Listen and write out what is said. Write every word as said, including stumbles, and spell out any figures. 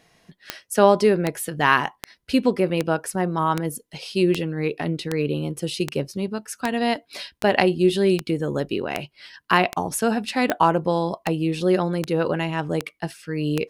So I'll do a mix of that. People give me books. My mom is huge in re- into reading, and so she gives me books quite a bit, but I usually do the Libby way. I also have tried Audible. I usually only do it when I have like a free